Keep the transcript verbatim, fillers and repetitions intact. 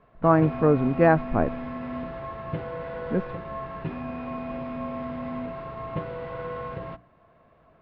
thawing frozen gas pipe. This